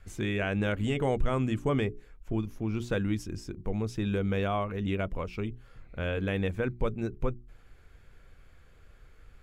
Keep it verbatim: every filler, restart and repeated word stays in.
C'est à ne rien comprendre des fois, mais faut, faut juste saluer. C'est, c'est, pour moi, c'est le meilleur ailier rapproché euh, de la N F L. Pas de, pas de,